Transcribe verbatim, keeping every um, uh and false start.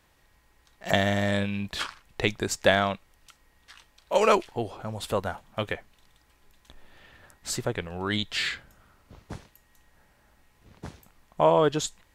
and take this down. Oh no! Oh, I almost fell down. Okay. Let's see if I can reach. Oh, I just